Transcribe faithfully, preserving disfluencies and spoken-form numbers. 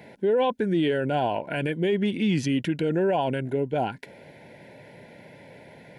We're up in the air now, and it may be easy to turn around and go back.